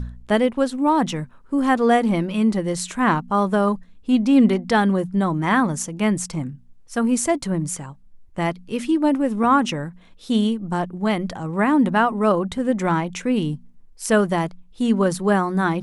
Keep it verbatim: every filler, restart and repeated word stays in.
that it was Roger who had led him into this trap, although he deemed it done with no malice against him. So he said to himself that if he went with Roger, he but went a roundabout road to the dry tree, so that he was well nigh